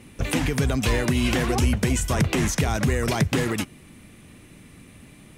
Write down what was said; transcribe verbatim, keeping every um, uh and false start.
Think of it, I'm very, verily based like bass, God, rare like rarity.